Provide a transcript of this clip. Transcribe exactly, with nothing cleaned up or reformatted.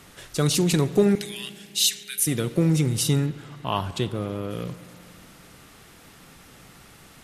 将修行的功德修在自己的恭敬心啊，这个